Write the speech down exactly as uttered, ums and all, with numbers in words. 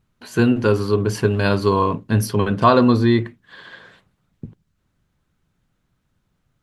sind, also so ein bisschen mehr so instrumentale Musik.